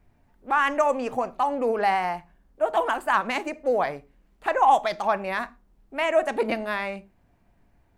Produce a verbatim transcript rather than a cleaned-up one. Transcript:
บ้านโดมีคนต้องดูแลโดต้องรักษาแม่ที่ป่วยถ้าโดออกไปตอนเนี้ยแม่โดจะเป็นยังไง